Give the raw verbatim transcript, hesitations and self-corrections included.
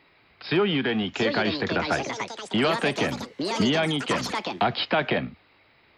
強い揺れに警戒してください。岩手県、宮城県、秋田県、